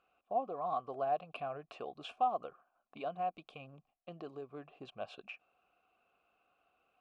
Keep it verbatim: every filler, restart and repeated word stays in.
Farther on, the lad encountered Tilda's father, the unhappy king, and delivered his message.